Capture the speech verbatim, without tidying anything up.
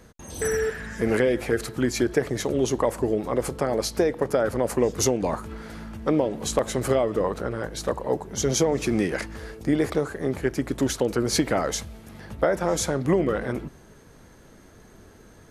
In Reek heeft de politie het technische onderzoek afgerond naar de fatale steekpartij van afgelopen zondag. Een man stak zijn vrouw dood en hij stak ook zijn zoontje neer. Die ligt nog in kritieke toestand in het ziekenhuis. Bij het huis zijn bloemen en